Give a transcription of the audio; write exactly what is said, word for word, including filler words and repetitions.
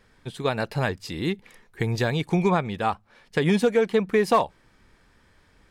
선수가 나타날지 굉장히 궁금합니다. 자, 윤석열 캠프에서